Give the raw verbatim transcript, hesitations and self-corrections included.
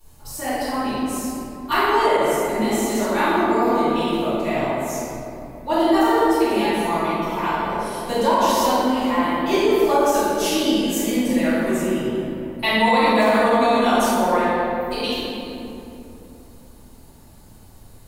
Set Tony's. I'm Liz, and this is Around the World in Eight Folktales. When the Netherlands began farming cattle, the Dutch suddenly had an influx of cheese into their cuisine. And boy, you better go nuts for it.